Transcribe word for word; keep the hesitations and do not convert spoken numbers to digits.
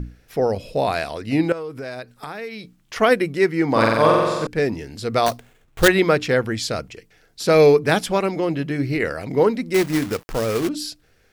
for a while, you know that I try to give you my honest opinions about pretty much every subject. So that's what I'm going to do here. I'm going to give you the pros